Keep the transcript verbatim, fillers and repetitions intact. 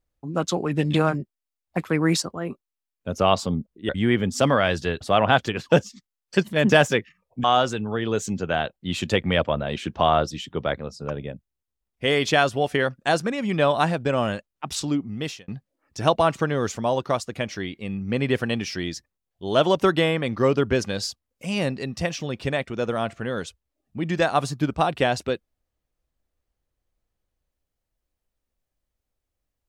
That's what we've been doing actually recently. That's awesome. Yeah, you even summarized it, so I don't have to. That's, that's fantastic. Pause and re-listen to that. You should take me up on that. You should pause. You should go back and listen to that again. Hey, Chaz Wolfe here. As many of you know, I have been on an absolute mission to help entrepreneurs from all across the country in many different industries level up their game and grow their business and intentionally connect with other entrepreneurs. We do that obviously through the podcast, but